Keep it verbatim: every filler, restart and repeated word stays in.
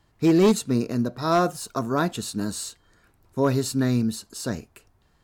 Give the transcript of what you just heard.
He leads me in the paths of righteousness for his name's sake.